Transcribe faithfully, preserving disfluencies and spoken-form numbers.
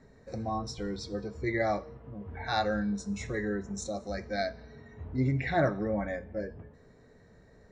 the monsters or to figure out you know, patterns and triggers and stuff like that, you can kind of ruin it. But